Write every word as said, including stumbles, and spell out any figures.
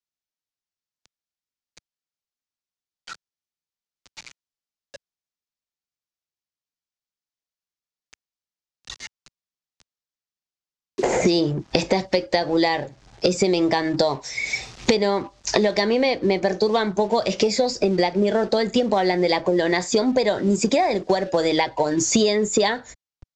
Sí, está espectacular. Ese me encantó. Pero lo que a mí me, me perturba un poco es que ellos en Black Mirror todo el tiempo hablan de la clonación, pero ni siquiera del cuerpo, de la conciencia